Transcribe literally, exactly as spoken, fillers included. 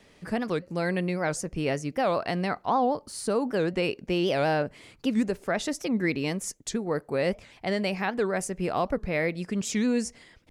You kind of like learn a new recipe as you go, and they're all so good. They they uh, give you the freshest ingredients to work with, and then they have the recipe all prepared. You can choose